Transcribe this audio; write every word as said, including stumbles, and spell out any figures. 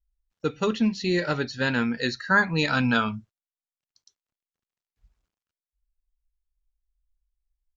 The potency of its venom is currently unknown.